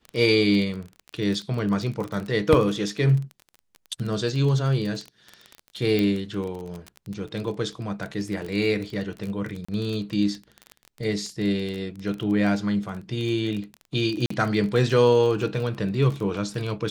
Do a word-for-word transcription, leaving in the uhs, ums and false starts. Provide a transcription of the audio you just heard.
eh, que es como el más importante de todos. Y es que no sé si vos sabías que yo, yo tengo pues como ataques de alergia, yo tengo rinitis, este, yo tuve asma infantil y, y también pues yo, yo tengo entendido que vos has tenido pues